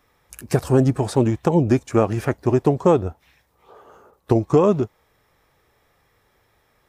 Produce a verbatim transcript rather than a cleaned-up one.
quatre-vingt-dix pour cent du temps, dès que tu as refactoré ton code. Ton code,